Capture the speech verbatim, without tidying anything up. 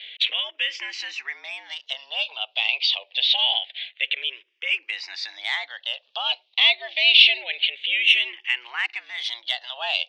Small businesses remain the enigma banks hope to solve. They can mean big business in the aggregate, but aggravation when confusion and lack of vision get in the way.